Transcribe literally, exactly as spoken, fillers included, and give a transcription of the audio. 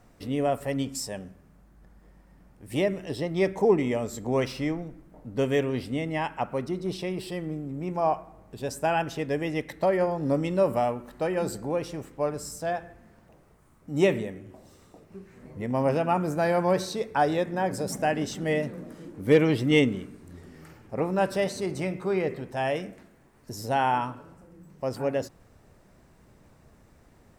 żniwa Feniksem. Wiem, że nie Kul ją zgłosił do wyróżnienia, a po dzień dzisiejszy, mimo że staram się dowiedzieć, kto ją nominował, kto ją zgłosił w Polsce, nie wiem. Mimo że mamy znajomości, a jednak zostaliśmy wyróżnieni. Równocześnie dziękuję tutaj za pozwolenie